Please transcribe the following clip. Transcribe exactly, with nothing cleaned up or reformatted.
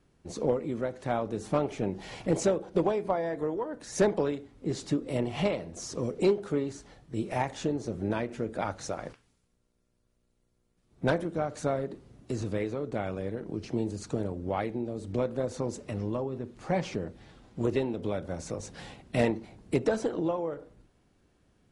or erectile dysfunction. And so the way Viagra works simply is to enhance or increase the actions of nitric oxide. Nitric oxide is a vasodilator, which means it's going to widen those blood vessels and lower the pressure within the blood vessels. And it doesn't lower